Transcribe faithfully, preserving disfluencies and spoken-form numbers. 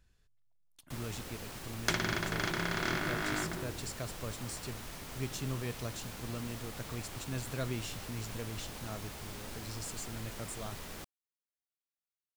důležitý, taky podle mě, že ta česká společnost je většinově tlačí podle mě do takových spíš nezdravějších než zdravějších návyků, jo? Takže zase se nenechat zlákat.